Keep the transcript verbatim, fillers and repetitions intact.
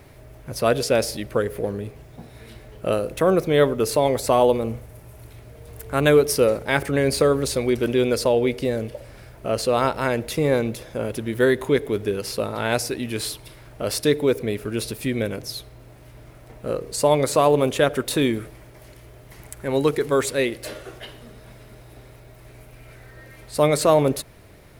And so I just ask that you pray for me. Uh, turn with me over to Song of Solomon. I know it's an afternoon service, and we've been doing this all weekend, uh, so I, I intend uh, to be very quick with this. Uh, I ask that you just uh, stick with me for just a few minutes. Uh, Song of Solomon, chapter two, and we'll look at verse eight. Song of Solomon two.